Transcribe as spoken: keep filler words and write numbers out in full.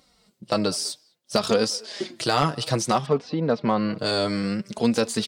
Landessache ist. Klar, ich kann es nachvollziehen, dass man ähm, grundsätzlich